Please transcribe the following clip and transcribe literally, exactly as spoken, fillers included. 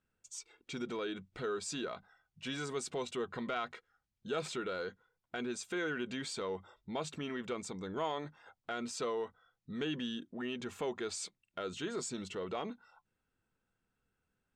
to the delayed parousia. Jesus was supposed to have come back yesterday, and his failure to do so must mean we've done something wrong, and so maybe we need to focus, as Jesus seems to have done,